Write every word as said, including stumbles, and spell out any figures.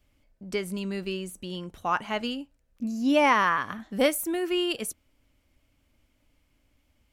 Disney movies being plot heavy. Yeah. This movie is